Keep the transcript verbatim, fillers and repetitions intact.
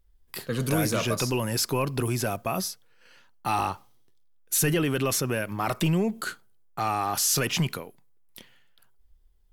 Takže druhý zápas. Takže to bolo neskôr, druhý zápas. A sedeli vedľa sebe Martinuk a Svečníkov.